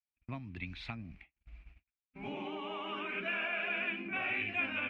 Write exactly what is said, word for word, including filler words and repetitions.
vandringssang. Går den veien